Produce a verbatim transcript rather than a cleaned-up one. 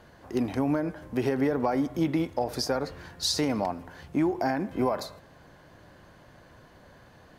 Inhuman behavior by E D officers, shame on you and yours.